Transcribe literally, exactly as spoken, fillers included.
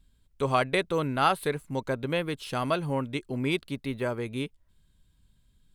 ਤੁਹਾਡੇ ਤੋਂ ਨਾ ਸਿਰਫ ਮੁਕੱਦਮੇ ਵਿੱਚ ਸ਼ਾਮਲ ਹੋਣ ਦੀ ਉਮੀਦ ਕੀਤੀ ਜਾਵੇਗੀ,